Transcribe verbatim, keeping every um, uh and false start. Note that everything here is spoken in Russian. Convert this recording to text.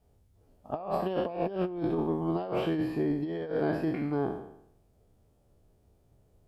Австрия поддерживает упоминавшиеся идеи относительно